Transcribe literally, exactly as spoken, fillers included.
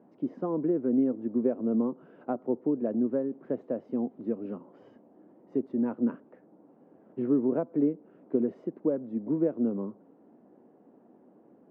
qui semblait venir du gouvernement à propos de la nouvelle prestation d'urgence. C'est une arnaque. Je veux vous rappeler que le site web du gouvernement